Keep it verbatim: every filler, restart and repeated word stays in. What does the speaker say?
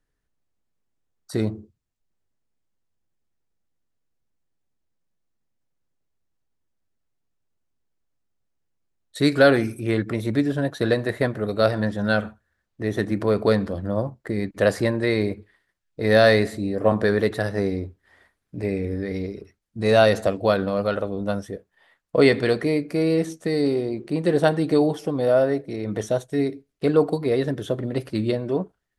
Sí, sí, claro, y, y El Principito es un excelente ejemplo que acabas de mencionar de ese tipo de cuentos, ¿no? Que trasciende edades y rompe brechas de, de, de, de edades tal cual, no valga la redundancia. Oye, pero qué, qué, este, qué interesante y qué gusto me da de que empezaste, qué loco que hayas empezado primero escribiendo